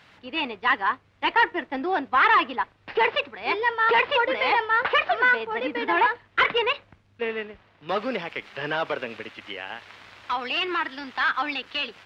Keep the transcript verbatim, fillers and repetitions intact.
ಇದೇನೆ ಜಾಗ record peer ತಂದು ಒಂದ್ ವಾರ ಆಗಿಲ್ಲ ಕೆಡ್ಸಿಟ್ಬಿಡೆ ಮಗುನ ಹಾಕಿ ದನ ಬಡ್ದಂಗ್ ಬಡಿತಿದ್ಯಾ ಅವಳೇನ್ ಮಾಡಿದ್ಲು ಅಂತ ಅವಳನ್ನೇ ಕೇಳಿ